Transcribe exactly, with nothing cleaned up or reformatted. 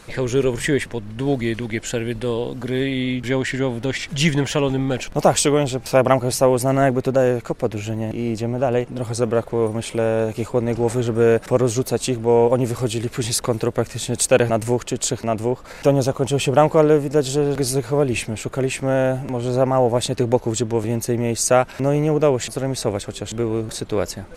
Michał Żyro, wróciłeś po długiej, długiej przerwie do gry i wziąłeś się w dość dziwnym, szalonym meczu. No tak, szczególnie, że twoja bramka została uznana, jakby to daje kopa drużynie i idziemy dalej. Trochę zabrakło, myślę, takiej chłodnej głowy, żeby porozrzucać ich, bo oni wychodzili później z kontru praktycznie czterech na dwóch czy trzech na dwóch. To nie zakończyło się bramką, ale widać, że zachowaliśmy. Szukaliśmy może za mało właśnie tych boków, gdzie było więcej miejsca. No i nie udało się zremisować, chociaż były sytuacje.